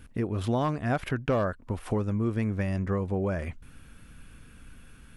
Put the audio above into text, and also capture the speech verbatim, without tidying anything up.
It was long after dark before the moving van drove away.